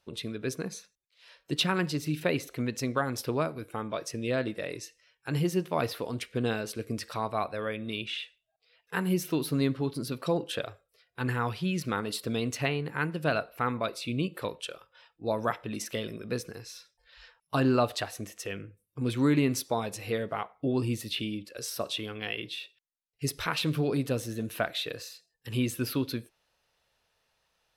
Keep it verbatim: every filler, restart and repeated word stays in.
launching the business. The challenges he faced convincing brands to work with Fanbytes in the early days, and his advice for entrepreneurs looking to carve out their own niche. And his thoughts on the importance of culture, and how he's managed to maintain and develop Fanbytes' unique culture while rapidly scaling the business. I love chatting to Tim, and was really inspired to hear about all he's achieved at such a young age. His passion for what he does is infectious, and he's the sort of